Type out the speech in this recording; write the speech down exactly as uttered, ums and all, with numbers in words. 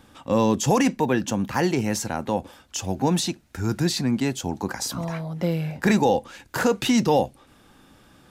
어, 조리법을 좀 달리해서라도 조금씩 더 드시는 게 좋을 것 같습니다. 어, 네. 그리고 커피도